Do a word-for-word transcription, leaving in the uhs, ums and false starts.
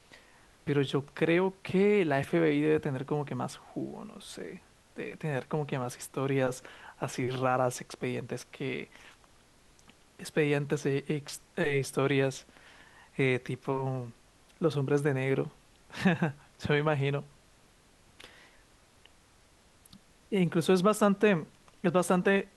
Pero yo creo que la F B I debe tener como que más jugo, no sé. Debe tener como que más historias así raras, expedientes que... Expedientes e, ex- e historias eh, tipo los hombres de negro. Yo me imagino. E incluso es bastante, es bastante